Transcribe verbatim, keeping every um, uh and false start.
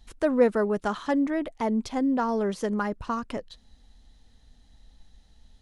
the river with a hundred and ten dollars in my pocket.